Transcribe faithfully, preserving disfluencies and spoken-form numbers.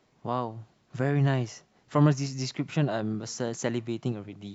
Wow, very nice from the des~ description I'm sa~ salivating already